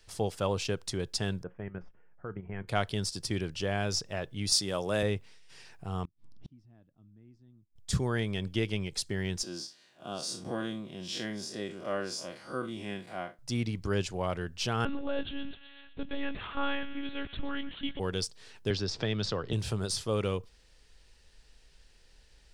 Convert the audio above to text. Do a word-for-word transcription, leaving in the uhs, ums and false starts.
full fellowship to attend the famous Herbie Hancock Institute of Jazz at U C L A. Um, he's had amazing touring and gigging experiences, uh, supporting and sharing the stage with artists like Herbie Hancock, Dee Dee Bridgewater, John Legend, the band Haim, who's their touring keyboardist. There's this famous or infamous photo